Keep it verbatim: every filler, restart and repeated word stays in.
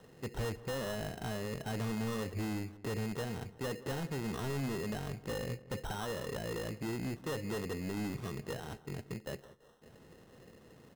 It's like, uh, I, I don't know if he didn't die. Like, dark is only like the, the power, like, like you, you still give it a move on the dark, and I think that's